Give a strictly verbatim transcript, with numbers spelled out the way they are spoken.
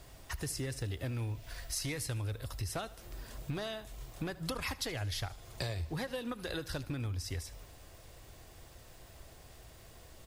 حتى السياسة، لأنه سياسة من غير اقتصاد ما ما تدر حتى شيء على الشعب. أي. وهذا المبدأ اللي دخلت منه للسياسة.